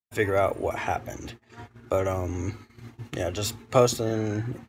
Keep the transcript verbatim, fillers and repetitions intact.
figure out what happened. But um yeah, just posting